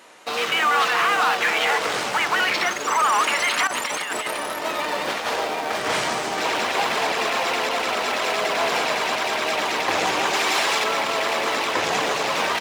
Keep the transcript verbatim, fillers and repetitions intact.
If you rather have our treasure, we will accept grog as a substitute.